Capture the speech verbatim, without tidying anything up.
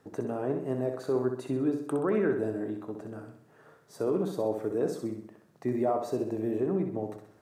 to nine, and x over two is greater than or equal to nine. So to solve for this, we'd do the opposite of division. We'd multiply